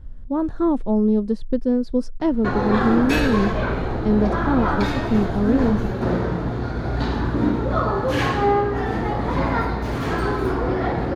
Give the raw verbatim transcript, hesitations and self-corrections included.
One half only of this pittance was ever given him in money, and that half was often a real half.